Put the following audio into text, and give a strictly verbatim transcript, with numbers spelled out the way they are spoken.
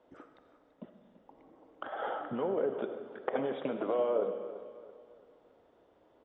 Ну, это, конечно, два